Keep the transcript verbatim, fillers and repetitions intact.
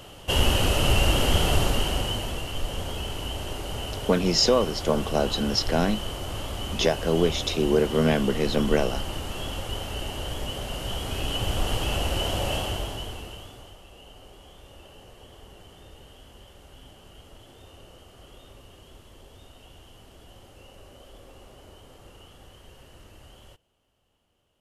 When he saw the storm clouds in the sky, Jacko wished he would have remembered his umbrella.